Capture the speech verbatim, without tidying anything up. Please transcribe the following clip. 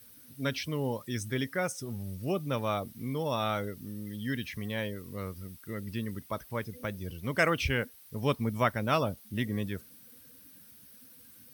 Начну издалека, с вводного, ну, а, м, Юрич меня и, э, г где-нибудь подхватит, поддержит. Ну, короче, вот мы, два канала: Лига Медиаф